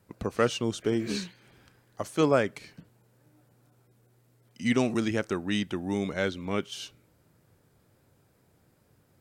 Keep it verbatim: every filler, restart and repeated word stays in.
professional space, I feel like you don't really have to read the room as much